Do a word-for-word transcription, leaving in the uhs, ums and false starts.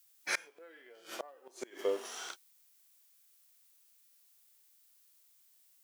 There you go. All right, we'll see you, folks.